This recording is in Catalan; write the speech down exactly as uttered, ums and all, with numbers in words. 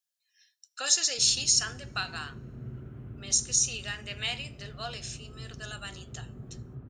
Coses així s'han de pagar, més que siga en demèrit del vol efímer de la vanitat.